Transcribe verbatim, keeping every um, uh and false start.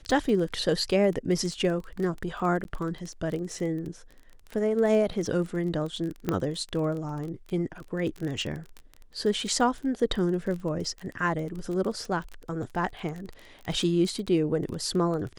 Stuffy looked so scared that Missus Joe could not be hard upon his budding sins, for they lay at his overindulgent mother's door-line in a great measure. So she softened the tone of her voice and added, with a little slap on the fat hand, as she used to do when it was small enough